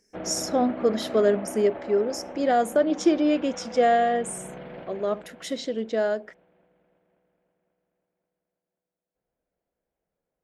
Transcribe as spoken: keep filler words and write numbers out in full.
Son konuşmalarımızı yapıyoruz. Birazdan içeriye geçeceğiz. Allah'ım çok şaşıracak.